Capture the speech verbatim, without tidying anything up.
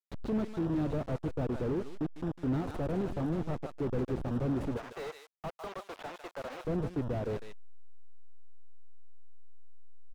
ಪಶ್ಚಿಮ ಕೀನ್ಯಾದ ಅಧಿಕಾರಿಗಳು ಇತ್ತೀಚಿನ ಸರಣಿ ಸಮೂಹ ಹತ್ಯೆಗಳಿಗೆ ಸಂಬಂಧಿಸಿದಂತೆ ಹತ್ತೊಂಬತ್ತು ಶಂಕಿತರನ್ನು ಬಂಧಿಸಿದ್ದಾರೆ.